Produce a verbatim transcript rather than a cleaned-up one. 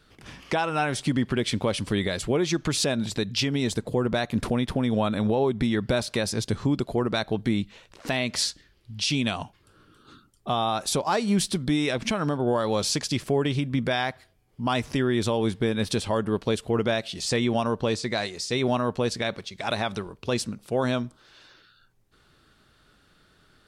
Got a Niners Q B prediction question for you guys. What is your percentage that Jimmy is the quarterback in twenty twenty-one, and what would be your best guess as to who the quarterback will be? Thanks, Gino. Uh, so I used to be, I'm trying to remember where I was, sixty forty, he'd be back. My theory has always been it's just hard to replace quarterbacks. You say you want to replace a guy, you say you want to replace a guy, but you got to have the replacement for him.